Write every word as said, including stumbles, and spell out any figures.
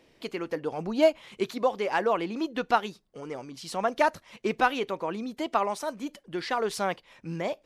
qui était l'hôtel de Rambouillet et qui bordait alors les limites de Paris. On est en mille six cent vingt-quatre et Paris est encore limité par l'enceinte dite de Charles cinq. Mais